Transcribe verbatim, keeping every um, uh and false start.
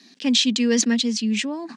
Can she do as much as usual?